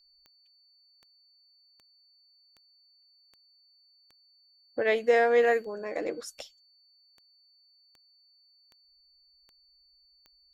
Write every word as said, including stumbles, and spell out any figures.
Por ahí debe haber alguna, hágale busque.